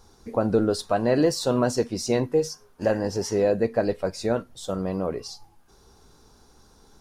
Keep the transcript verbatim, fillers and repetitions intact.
Cuando los paneles son más eficientes, las necesidades de calefacción son menores.